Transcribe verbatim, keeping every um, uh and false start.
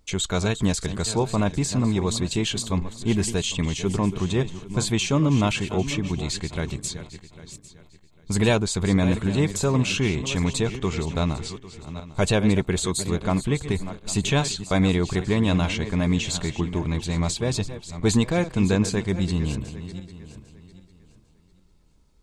Хочу сказать несколько слов о написанном его святейшеством и досточтимый Чодрон труде, посвященном нашей общей буддийской традиции. Взгляды современных людей в целом шире, чем у тех, кто жил до нас. Хотя в мире присутствуют конфликты, сейчас, по мере укрепления нашей экономической и культурной взаимосвязи, возникает тенденция к объединению.